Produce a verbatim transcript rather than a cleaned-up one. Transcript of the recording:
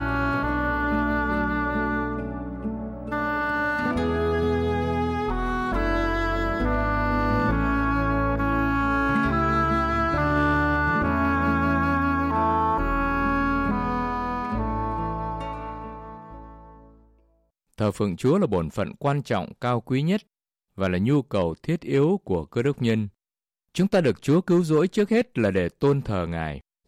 Thờ phượng Chúa là bổn phận quan trọng, cao quý nhất và là nhu cầu thiết yếu của Cơ Đốc nhân. Chúng ta được Chúa cứu rỗi trước hết là để tôn thờ Ngài.